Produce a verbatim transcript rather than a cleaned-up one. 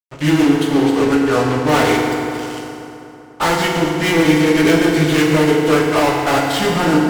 You little tools living down the right. As you can see, ladies and gentlemen, the D J Planet starts off at two hundred